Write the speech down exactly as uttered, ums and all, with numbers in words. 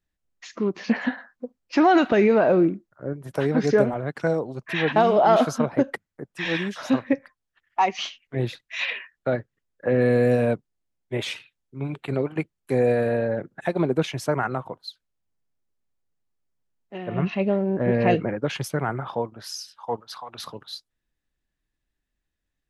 سكوتر. شوف انا طيبة قوي. انت طيبة جدا شوف. على فكرة، والطيبة او دي مش او في صالحك، الطيبة دي مش في صالحك. عادي. ماشي. طيب. آه ماشي، ممكن اقول لك آه حاجة ما نقدرش نستغنى عنها خالص. آه تمام. حاجة من آه الحل. ما نقدرش نستغنى عنها خالص خالص خالص خالص.